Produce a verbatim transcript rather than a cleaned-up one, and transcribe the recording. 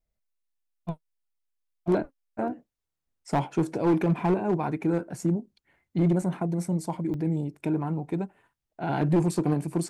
حلقة. صح، شفت اول كام حلقة وبعد كده اسيبه. يجي مثلا حد مثلا صاحبي قدامي يتكلم عنه وكده، آه، اديله فرصة كمان، في فرصة